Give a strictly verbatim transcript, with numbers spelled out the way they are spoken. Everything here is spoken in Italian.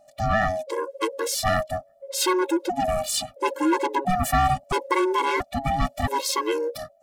Tra l'altro, nel passato, siamo tutti diversi e quello che dobbiamo fare è prendere atto dell'attraversamento